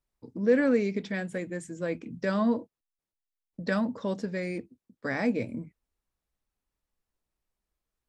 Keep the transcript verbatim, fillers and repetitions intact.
literally you could translate this as like, don't, don't cultivate bragging.